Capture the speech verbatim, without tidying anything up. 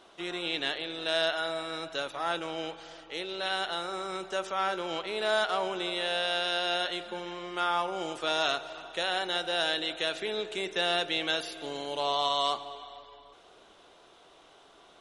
إلا أن تفعلوا إلا أن تفعلوا إلى أوليائكم معروفا كان ذلك في الكتاب مسطورا.